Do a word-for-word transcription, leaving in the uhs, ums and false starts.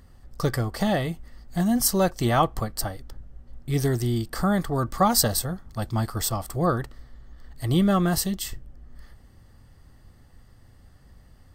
Click OK, and then select the output type, either the current word processor, like Microsoft Word, an email message,